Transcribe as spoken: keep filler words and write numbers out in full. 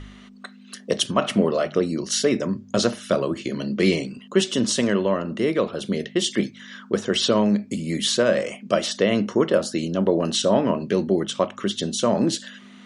it's much more likely you'll see them as a fellow human being. Christian singer Lauren Daigle has made history with her song You Say by staying put as the number one song on Billboard's Hot Christian Songs